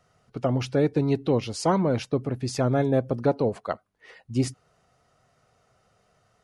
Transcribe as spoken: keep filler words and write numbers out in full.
потому что это не то же самое, что профессиональная подготовка. Действительно,